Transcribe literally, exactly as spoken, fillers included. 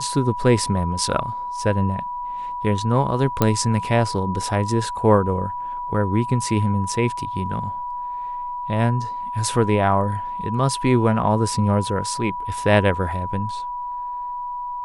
to the place, mademoiselle," said Annette. "There is no other place in the castle besides this corridor where we can see him in safety, you know. And as for the hour, it must be when all the signors are asleep, if that ever happens."